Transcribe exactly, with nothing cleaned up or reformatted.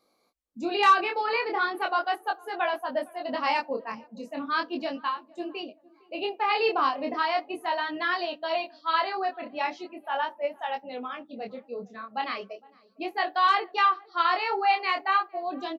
जूली आगे बोले, विधानसभा का सबसे बड़ा सदस्य विधायक होता है जिसे वहां की जनता चुनती है, लेकिन पहली बार विधायक की सलाह न लेकर एक हारे हुए प्रत्याशी की सलाह से सड़क निर्माण की बजट योजना बनाई गई। ये सरकार क्या हारे हुए नेता को जन